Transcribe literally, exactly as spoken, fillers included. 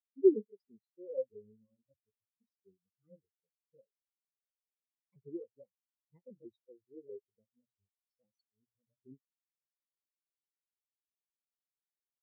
Pretty interesting story going on with the history behind this whole thing. And to work that, having those things relate to definition of success and how that we